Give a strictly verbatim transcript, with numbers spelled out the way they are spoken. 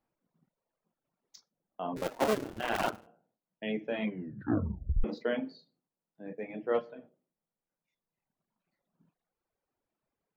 Um, but other than that, anything in the strings? Anything interesting?